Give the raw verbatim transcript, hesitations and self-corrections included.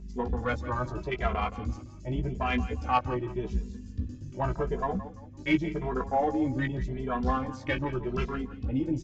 local restaurants or takeout options, and even find the top-rated dishes. Want to cook at home? Agent can order all the ingredients you need online, schedule the delivery, and even